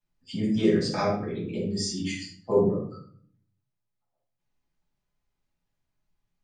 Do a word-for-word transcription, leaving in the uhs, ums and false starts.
few theaters operating in besieged Tobruk.